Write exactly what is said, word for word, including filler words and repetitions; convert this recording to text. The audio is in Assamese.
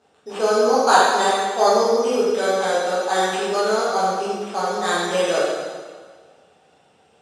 জন্ম পাটনাত, কৰ্মভূমি উত্তৰ ভাৰতত আৰু জীৱনৰ অন্তিম ক্ষণ নান্দেড়ত।